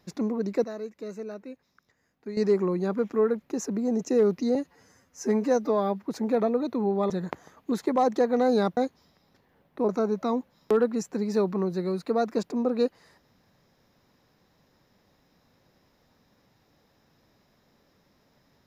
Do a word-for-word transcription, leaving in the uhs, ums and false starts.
Customer को दिक्कत आ रही थी कैसे लाते, तो ये देख लो यहाँ पे प्रोडक्ट के सभी के नीचे होती है संख्या, तो आपको संख्या डालोगे तो वो वाला जाएगा। उसके बाद क्या करना है यहाँ पे तो बता देता हूँ, प्रोडक्ट इस तरीके से ओपन हो जाएगा। उसके बाद कस्टमर के